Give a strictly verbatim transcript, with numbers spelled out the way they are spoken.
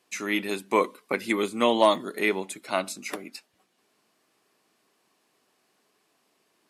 to read his book, but he was no longer able to concentrate.